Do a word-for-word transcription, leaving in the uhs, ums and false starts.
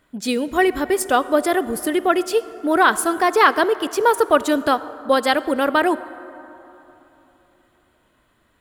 ଯେଉଁଭଳି ଭାବେ ଷ୍ଟକ୍ ବଜାର ଭୁଶୁଡ଼ି ପଡ଼ିଛି, ମୋର ଆଶଙ୍କା ଯେ ଆଗାମୀ କିଛି ମାସ ପର୍ଯ୍ୟନ୍ତ ବଜାର ପୁନର୍ବାର